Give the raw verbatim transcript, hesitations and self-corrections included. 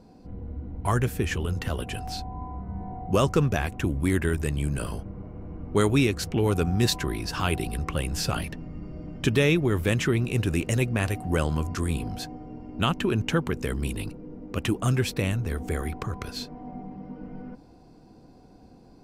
Artificial intelligence. Welcome back to Weirder Than You Know, where we explore the mysteries hiding in plain sight. Today, we're venturing into the enigmatic realm of dreams, not to interpret their meaning, but to understand their very purpose.